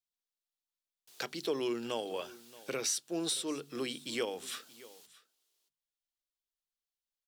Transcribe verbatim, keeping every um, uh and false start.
Capitolul nouă. Răspunsul lui Iov.